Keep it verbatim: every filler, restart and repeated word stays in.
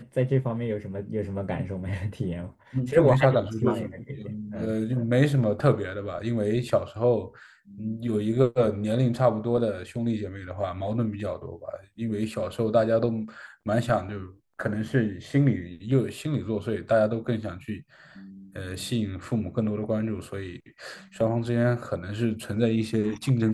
在这方面有什么有什么感受没？体验吗？嗯，其实我还挺喜欢那个这些，嗯呃，就没什么特别的吧，因为小时候嗯有一个年龄差不多的兄弟姐妹的话，矛盾比较多吧。因为小时候大家都蛮想就可能是心理又心理作祟，大家都更想去呃吸引父母更多的关注，所以双方之间可能是存在一些竞争。